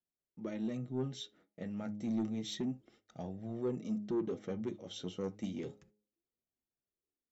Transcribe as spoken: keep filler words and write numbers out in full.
bilinguals, and multilingualism are woven into the fabric of society here.